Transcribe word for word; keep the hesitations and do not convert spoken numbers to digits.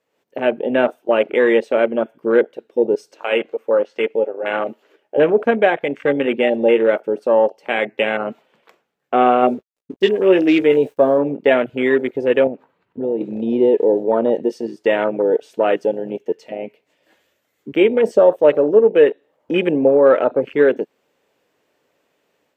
have enough like area so I have enough grip to pull this tight before I staple it around. And then we'll come back and trim it again later after it's all tagged down. Um, didn't really leave any foam down here because I don't really need it or want it. This is down where it slides underneath the tank. Gave myself like a little bit even more up here at the